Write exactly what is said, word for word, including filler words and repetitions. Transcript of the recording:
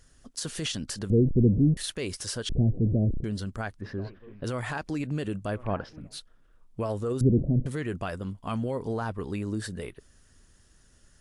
not sufficient to devote a brief space to such Catholic doctrines and practices as are happily admitted by Protestants, while those that are controverted by them are more elaborately elucidated.